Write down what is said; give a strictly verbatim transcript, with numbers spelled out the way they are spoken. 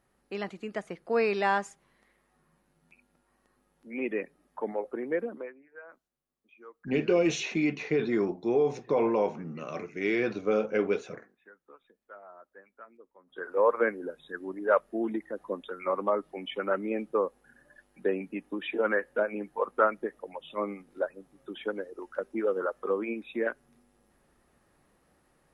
en las distintas escuelas? Mire, como primera medida... Yo Nid oes hyd heddiw gof golofn ar fedd fy ewythr. Se está atentando contra el orden y la seguridad pública, contra el normal funcionamiento de instituciones tan importantes como son las instituciones educativas de la provincia.